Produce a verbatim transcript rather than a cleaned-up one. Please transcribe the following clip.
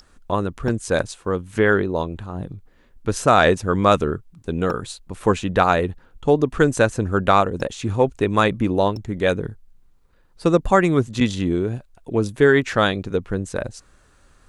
on the princess for a very long time. Besides, her mother, the nurse, before she died, told the princess and her daughter that she hoped they might be long together. So the parting with Jijiu was very trying to the princess.